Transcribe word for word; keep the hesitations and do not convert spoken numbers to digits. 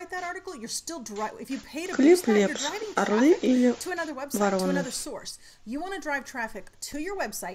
that article, you're still driving. If you pay to boost that, you're driving traffic to another website, to another source. You want to drive traffic to your website